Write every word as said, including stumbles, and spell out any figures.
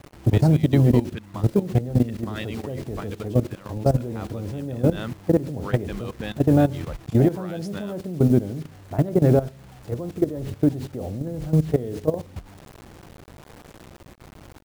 Okay, so you do open mining where you find a bunch of minerals that have lithium in them, break them open, and you like pulverize them. 분들은 만약에 내가 재건축에 대한 기초 지식이 없는 상태에서